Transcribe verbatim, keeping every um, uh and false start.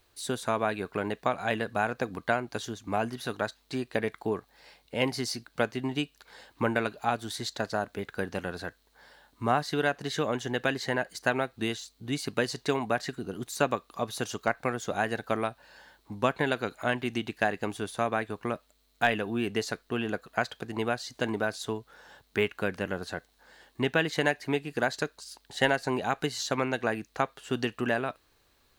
विश्व सहभागी होक्ल नेपाल आइल भारतक भूटान तसुस मालदिप्सक राष्ट्रिय कैडेट कोर एनसीसी प्रतिनिधि मण्डलक आज शिष्टाचार भेट गरिदल रसट महाशिवरात्रि सो अंश नेपाली सेना स्थापनाक दुई सय बैसठौं वार्षिक उत्सवक अवसर सो काठमाडौँ सो आयोजना करला बट्ने लगक आन्टी दिदी कार्यक्रम सो सहभागी होक्ल आइल उही देशक टोलीलक राष्ट्रपति निवास शीतल निवास सो भेट गरिदल रसट नेपाली सेनाक छिमेकी राष्ट्र सेनासँगै आपसी सम्बन्धका लागि थप सुदृढ तुल्याल